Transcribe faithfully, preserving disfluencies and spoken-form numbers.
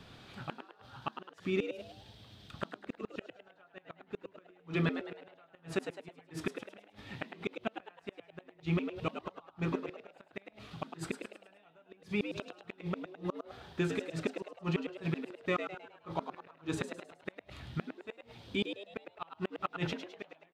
मुझे मैं Gmail dot com मेरे को मेल कर सकते हैं और इसके मैंने अदर लिंक्स भी लिंक में दूंगा जिसके इसके मुझे मैसेज भेज सकते हैं, मुझे से सकते हैं। मैं से ई पे आपने अपने